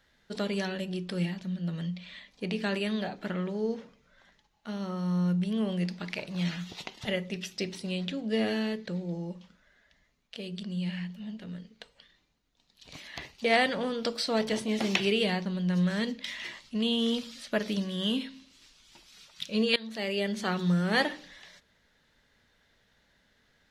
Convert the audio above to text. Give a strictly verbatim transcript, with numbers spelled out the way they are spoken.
tutorialnya gitu ya teman-teman. Jadi kalian nggak perlu uh, bingung gitu pakainya. Ada tips-tipsnya juga tuh, kayak gini ya teman-teman tuh. Dan untuk swatchesnya sendiri ya teman-teman, ini seperti ini. Ini yang serian summer.